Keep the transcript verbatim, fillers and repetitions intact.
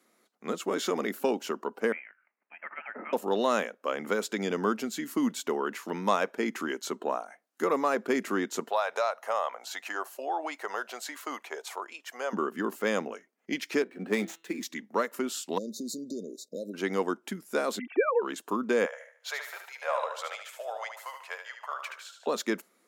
And that's why so many folks are prepared, self-reliant by investing in emergency food storage from My Patriot Supply. Go to my patriot supply dot com and secure four-week emergency food kits for each member of your family. Each kit contains tasty breakfasts, lunches, and dinners, averaging over two thousand calories per day. Save fifty dollars on each four-week food kit you purchase. Plus, get